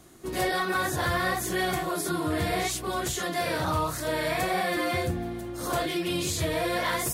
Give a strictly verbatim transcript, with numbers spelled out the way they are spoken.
دلم از عطر حضورش پر شده آخر، خالی میشه از